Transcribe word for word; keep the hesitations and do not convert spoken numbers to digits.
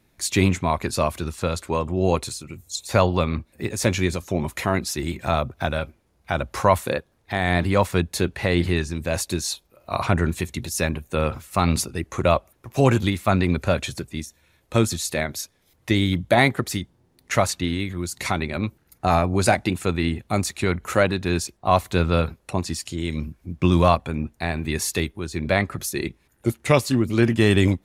exchange markets after the First World War to sort of sell them essentially as a form of currency uh, at a at a profit. And he offered to pay his investors one hundred fifty percent of the funds that they put up, purportedly funding the purchase of these postage stamps. The bankruptcy trustee, who was Cunningham, uh, was acting for the unsecured creditors after the Ponzi scheme blew up and, and the estate was in bankruptcy. The trustee was litigating